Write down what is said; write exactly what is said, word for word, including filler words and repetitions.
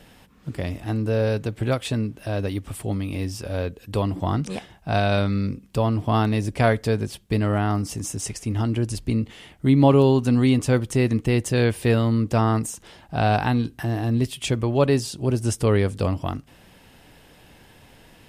Okay, and the the production uh, that you're performing is uh, Don Juan. Yeah. Um, Don Juan is a character that's been around since the sixteen hundreds. It's been remodeled and reinterpreted in theater, film, dance, uh, and and literature. But what is what is the story of Don Juan?